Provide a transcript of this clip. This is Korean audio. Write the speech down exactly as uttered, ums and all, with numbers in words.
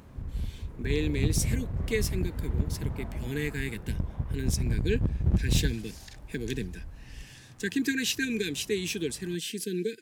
매일매일 새롭게 생각하고 새롭게 변해가야겠다 하는 생각을 다시 한번 해보게 됩니다. 자, 김태훈의 시대음감, 시대 이슈들 새로운 시선과